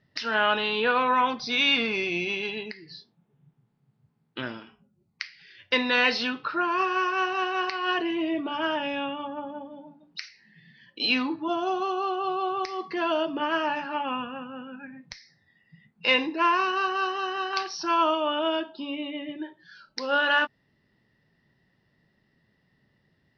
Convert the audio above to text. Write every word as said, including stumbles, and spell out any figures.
drown in your own tears. Mm. And as you cried in my arms, you woke up my heart, and I saw again what I